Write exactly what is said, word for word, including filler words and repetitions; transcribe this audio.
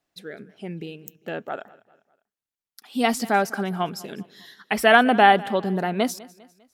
room, him being the brother. He asked if I was coming home soon. I sat on the bed, told him that I missed